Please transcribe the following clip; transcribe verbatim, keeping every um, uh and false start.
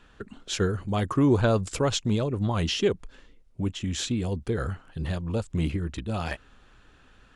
Sir, my crew have thrust me out of my ship, which you see out there, and have left me here to die.